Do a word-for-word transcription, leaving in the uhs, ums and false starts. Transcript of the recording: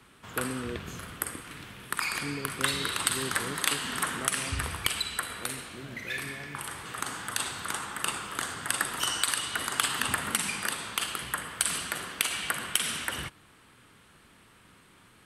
können wir jetzt Modell so groß lagern und Blumenbäume haben.